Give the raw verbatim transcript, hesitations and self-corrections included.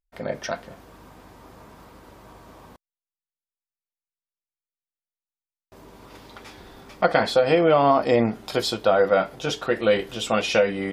Connect tracker. Okay, so here we are in Cliffs of Dover. Just quickly, just want to show you